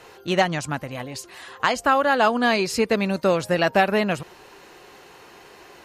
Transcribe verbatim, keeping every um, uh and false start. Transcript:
y daños materiales. A esta hora, a la una y siete minutos de la tarde, nos